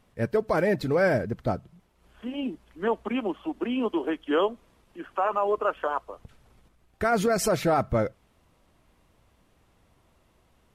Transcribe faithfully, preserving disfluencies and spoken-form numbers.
É teu parente, não é, deputado? Sim, meu primo, sobrinho do Requião, está na outra chapa. Caso essa chapa